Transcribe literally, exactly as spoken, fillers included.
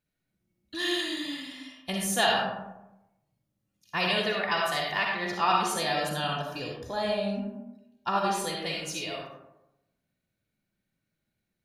And so, I know there were outside factors. Obviously, I was not on the field playing. Obviously, things, you know